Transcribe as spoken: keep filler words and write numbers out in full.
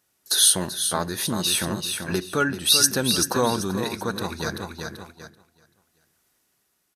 sont, par définition, les pôles du système de coordonnées équatoriales.